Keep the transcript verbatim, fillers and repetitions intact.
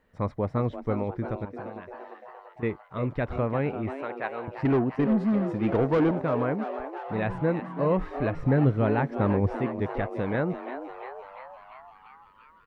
cent soixante, je pouvais monter certaines semaines. C'est entre quatre-vingts et cent quarante kilos, tu sais, c'est des gros volumes quand même. Mais la semaine off, la semaine relax dans mon cycle de quatre semaines,